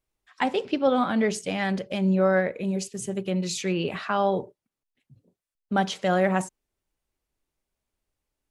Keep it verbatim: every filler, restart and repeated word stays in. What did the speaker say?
I think people don't understand in your, in your specific industry, how much failure has